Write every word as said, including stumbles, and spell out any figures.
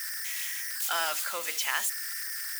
of COVID tests.